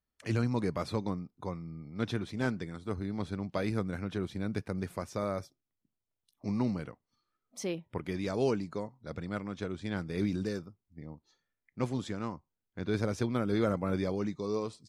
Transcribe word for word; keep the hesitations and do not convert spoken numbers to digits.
Es lo mismo que pasó con, con Noche Alucinante, que nosotros vivimos en un país donde las Noches Alucinantes están desfasadas un número. Sí. Porque Diabólico, la primera Noche Alucinante, Evil Dead, digamos, no funcionó. Entonces a la segunda no le iban a poner Diabólico dos,